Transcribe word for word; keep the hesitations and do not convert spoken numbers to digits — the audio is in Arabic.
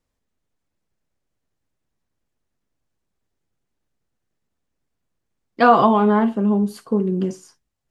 اه اه، انا عارفه الهوم سكولينج، يس.